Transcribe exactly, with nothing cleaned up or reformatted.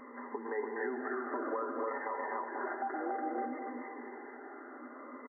We make new proof of work.